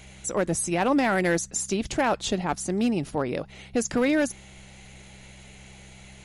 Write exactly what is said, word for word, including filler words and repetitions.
or the Seattle Mariners, Steve Trout should have some meaning for you. His career is